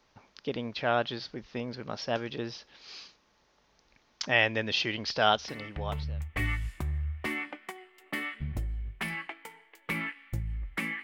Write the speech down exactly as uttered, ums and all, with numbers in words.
getting charges with things with my savages. And then the shooting starts and he wipes out.